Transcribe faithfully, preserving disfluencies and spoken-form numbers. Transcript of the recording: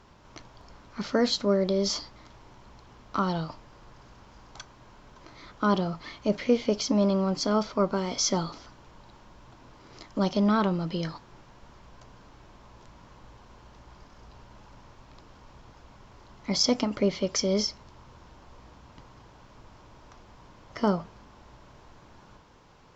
Our first word is auto. Auto, a prefix meaning oneself or by itself, like an automobile. Our second prefix is co.